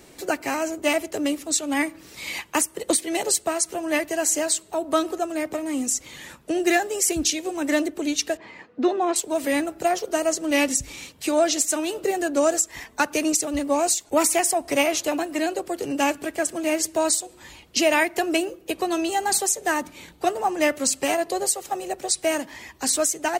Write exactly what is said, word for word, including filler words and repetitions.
da casa deve também funcionar as, os primeiros passos para a mulher ter acesso ao Banco da Mulher Paranaense. Um grande incentivo, uma grande política do nosso governo para ajudar as mulheres que hoje são empreendedoras a terem seu negócio. O acesso ao crédito é uma grande oportunidade para que as mulheres possam gerar também economia na sua cidade. Quando uma mulher prospera, toda a sua família prospera. A sua cidade